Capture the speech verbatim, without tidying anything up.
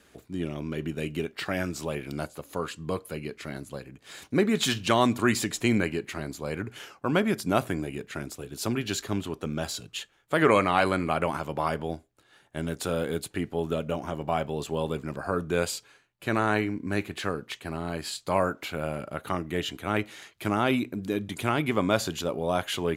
you know, maybe they get it translated and that's the first book they get translated. Maybe it's just John three sixteen they get translated, or maybe it's nothing they get translated. Somebody just comes with a message. If I go to an island and I don't have a Bible, and it's uh, it's people that don't have a Bible as well, they've never heard this, can I make a church? Can I start uh, a congregation? Can I can I can I give a message that will actually